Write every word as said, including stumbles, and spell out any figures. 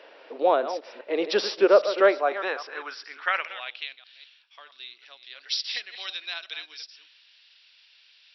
once, and he just stood up straight like this. It was incredible. I can't hardly help you understand it more than that, but it was